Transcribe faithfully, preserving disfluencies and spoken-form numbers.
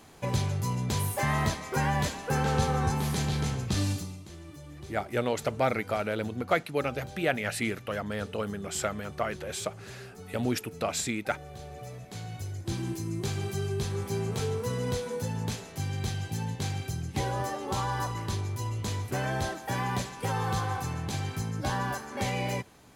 Ja, ja nousta barrikaadeille, mutta me kaikki voidaan tehdä pieniä siirtoja meidän toiminnassa ja meidän taiteessa ja muistuttaa siitä.